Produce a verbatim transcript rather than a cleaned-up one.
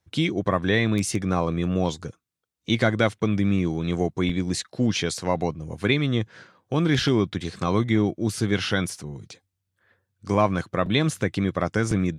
управляемый сигналами мозга. И когда в пандемию у него появилась куча свободного времени, он решил эту технологию усовершенствовать. Главных проблем с такими протезами